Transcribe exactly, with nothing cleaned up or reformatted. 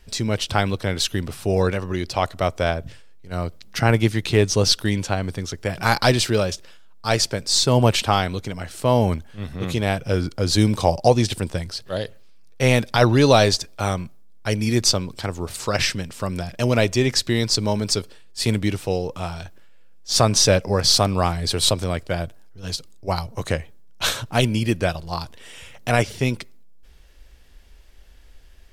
too much time looking at a screen before, and everybody would talk about that, you know, trying to give your kids less screen time and things like that. I, I just realized I spent so much time looking at my phone, mm-hmm. looking at a, a Zoom call, all these different things. Right. And I realized um, I needed some kind of refreshment from that. And when I did experience some moments of seeing a beautiful uh, sunset or a sunrise or something like that, I realized, wow, okay, I needed that a lot. And I think